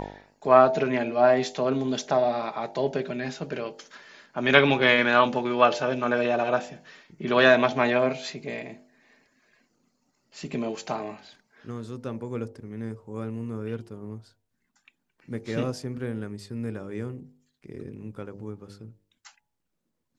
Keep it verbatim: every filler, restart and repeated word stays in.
cuatro, ni el Vice, todo el mundo estaba a tope con eso, pero pff, a mí era como que me daba un poco igual, ¿sabes? No le veía la gracia. Y luego ya de más mayor sí que sí que me gustaba más. No, yo tampoco los terminé de jugar al mundo abierto, además. Me quedaba siempre en la misión del avión, que nunca la pude pasar.